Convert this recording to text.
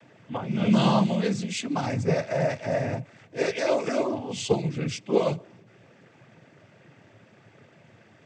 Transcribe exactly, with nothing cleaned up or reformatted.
Mas não, não existe mais. É, é, é, eu, eu sou um gestor